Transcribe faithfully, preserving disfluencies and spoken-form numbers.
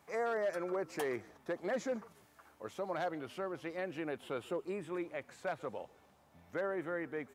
area in which a technician or someone having to service the engine, it's uh, so easily accessible. Very, very big